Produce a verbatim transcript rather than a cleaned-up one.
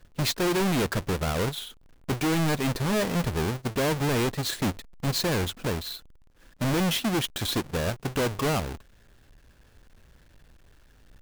He stayed only a couple of hours, but during that entire interval the dog lay at his feet in Sarah's place, and when she wished to sit there the dog growled.